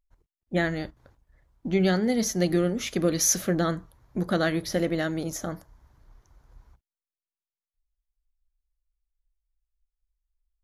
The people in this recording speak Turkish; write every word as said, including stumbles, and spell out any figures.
Yani dünyanın neresinde görülmüş ki böyle sıfırdan bu kadar yükselebilen bir insan?